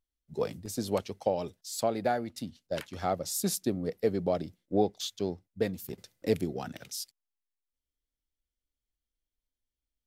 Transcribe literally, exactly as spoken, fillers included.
going. This is what you call solidarity, that you have a system where everybody works to benefit everyone else.